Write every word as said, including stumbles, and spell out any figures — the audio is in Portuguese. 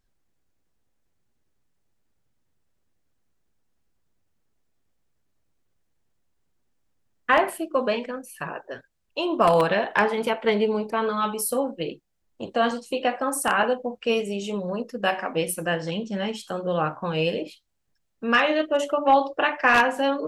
Aí eu fico bem cansada. Embora a gente aprende muito a não absorver. Então a gente fica cansada porque exige muito da cabeça da gente, né? Estando lá com eles. Mas depois que eu volto para casa, eu